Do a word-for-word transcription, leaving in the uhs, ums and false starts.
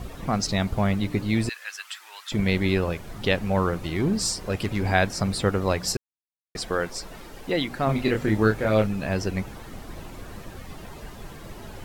standpoint, you could use it as a tool to maybe like get more reviews. Like if you had some sort of like system where it's, yeah, you come, you get a free workout, and as an